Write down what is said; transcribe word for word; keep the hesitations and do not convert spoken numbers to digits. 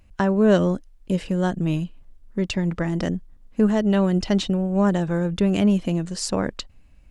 "I will, if you let me," returned Brandon, who had no intention whatever of doing anything of the sort.